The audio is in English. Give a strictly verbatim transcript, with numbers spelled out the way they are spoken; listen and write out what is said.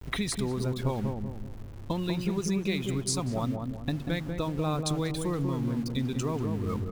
Cristo was at home. Only he was engaged with someone and begged Danglars to wait for a moment in the drawing room.